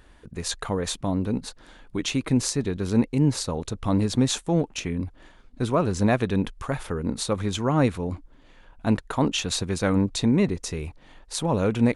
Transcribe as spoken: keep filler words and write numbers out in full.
this correspondence, which he considered as an insult upon his misfortune, as well as an evident preference of his rival, and, conscious of his own timidity, swallowed an